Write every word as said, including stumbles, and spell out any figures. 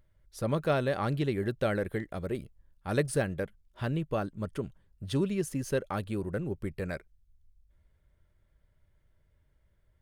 சமகால ஆங்கில எழுத்தாளர்கள் அவரை அலெக்சாண்டர், ஹன்னிபால் மற்றும் ஜூலியஸ் சீசர் ஆகியோருடன் ஒப்பிட்டனர்.